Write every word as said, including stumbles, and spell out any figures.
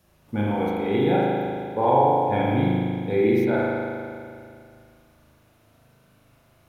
menores que ella, Paul, Henry e Isaac.